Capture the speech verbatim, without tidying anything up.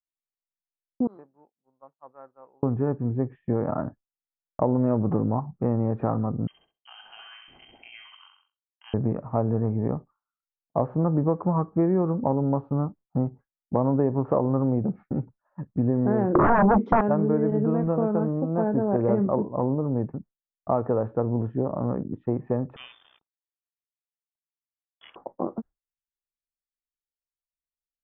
Ve bu bundan haberdar olunca hepimize küsüyor yani. Alınıyor bu duruma. Beni niye çağırmadın? Bir hallere giriyor. Aslında bir bakıma hak veriyorum alınmasına. Hani bana da yapılsa alınır mıydım? Bilemiyorum. Evet, sen böyle bir durumda mesela nasıl hissederdin? Al, alınır mıydın? Arkadaşlar buluşuyor ama şey senin